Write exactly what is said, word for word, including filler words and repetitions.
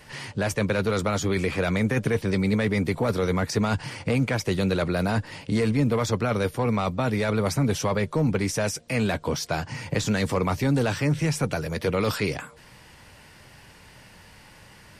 Las temperaturas van a subir ligeramente, trece de mínima y veinticuatro de máxima en Castellón de la Plana, y el viento va a soplar de forma variable, bastante suave, con brisas en la costa. Es una información de la Agencia Estatal de Meteorología.